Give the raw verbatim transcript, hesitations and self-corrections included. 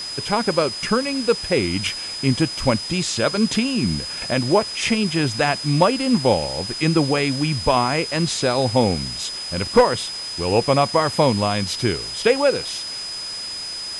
Talk about turning the page into twenty seventeen and what changes that might involve in the way we buy and sell homes. And of course, we'll open up our phone lines too. Stay with us.